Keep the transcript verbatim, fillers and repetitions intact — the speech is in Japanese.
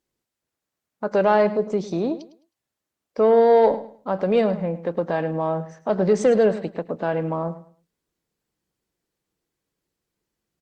あと、ライプツィヒと、あと、ミュンヘン行ったことあります。あと、デュッセルドルフ行ったことあります。